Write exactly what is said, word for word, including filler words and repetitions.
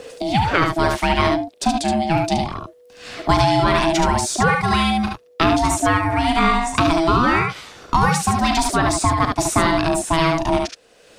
You have your freedom to do your deal. Whether you want to enjoy snorkeling, endless margaritas, and more, or simply just want to soak up the sun and sand in a